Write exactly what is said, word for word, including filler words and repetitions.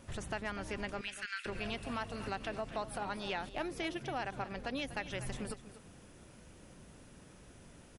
przestawiano z jednego miejsca na drugie, nie tłumacząc dlaczego, po co, ani jak. Ja bym sobie życzyła reformy. To nie jest tak, że jesteśmy zupełnie